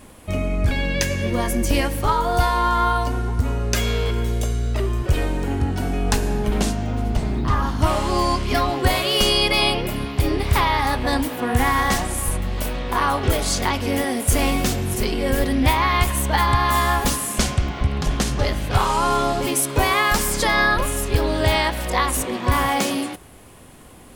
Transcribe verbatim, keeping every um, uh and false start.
Wasn't here for long. I hope you're waiting in heaven for us. I wish I could take to you the next bus. With all these questions, you left us behind.